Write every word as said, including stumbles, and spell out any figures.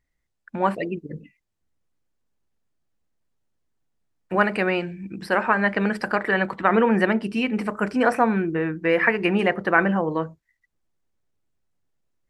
موافقة جدا. وانا كمان بصراحة، انا كمان افتكرت لان انا كنت بعمله من زمان كتير. انت فكرتيني اصلا ب- بحاجة جميلة كنت بعملها والله.